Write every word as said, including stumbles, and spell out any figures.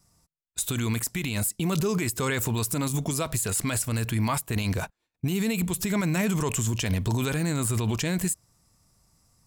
Studium Experience има дълга история в областта на звукозаписа, смесването и мастеринга. Ние винаги постигаме най-доброто звучение, благодарение на задълбочените